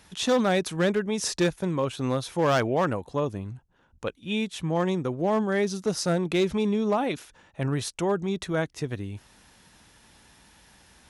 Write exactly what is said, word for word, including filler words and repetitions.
The chill nights rendered me stiff and motionless, for I wore no clothing. But each morning the warm rays of the sun gave me new life and restored me to activity.